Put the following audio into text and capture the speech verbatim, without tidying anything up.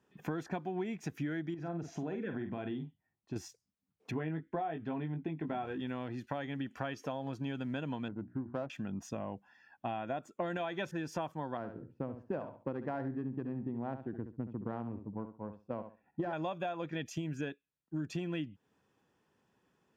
First couple weeks, if U A B's on the slate, everybody, just Dwayne McBride, don't even think about it. You know, he's probably going to be priced almost near the minimum as a true freshman. So uh, that's, or no, I guess he's a sophomore riser. So still, but a guy who didn't get anything last year because Spencer Brown was the workhorse. So yeah, I love that, looking at teams that routinely